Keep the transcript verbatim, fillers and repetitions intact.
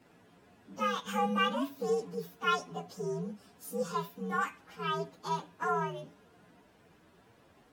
that her mother said despite the pain, she has not cried at all.